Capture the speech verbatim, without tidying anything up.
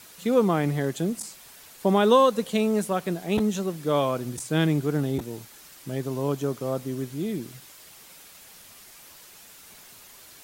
You are my inheritance. For my lord the king is like an angel of God in discerning good and evil. May the Lord your God be with you.